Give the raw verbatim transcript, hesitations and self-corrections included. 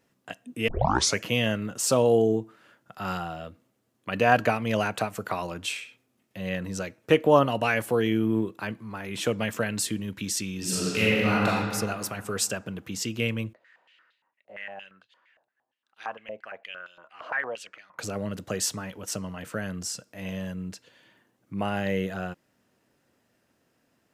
Uh, yeah, yes, I can. So, uh, my dad got me a laptop for college, and he's like, "Pick one, I'll buy it for you." I my showed my friends who knew P Cs. It was a gaming laptop, so that was my first step into P C gaming. And I had to make like a, a high res account because I wanted to play Smite with some of my friends, and my uh,